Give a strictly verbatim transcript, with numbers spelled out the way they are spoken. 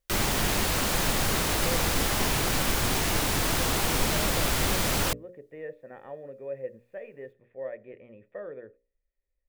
Look at this, and I, I want to go ahead and say this before I get any further.